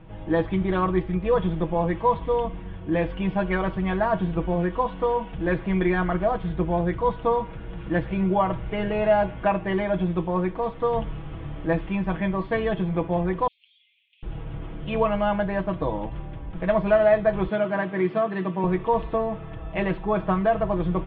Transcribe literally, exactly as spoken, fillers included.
La skin tirador distintivo, ochocientos puntos de costo. La skin saqueadora señalada, ochocientos puntos de costo. La skin brigada marcada, ochocientos puntos de costo. La skin cuartelera, cartelera, ochocientos puntos de costo. La skin sargento sello, ochocientos puntos de costo. Y bueno, nuevamente ya está todo. Tenemos el ala delta crucero caracterizado, quinientos puntos de costo. El escudo estandarte, cuatrocientos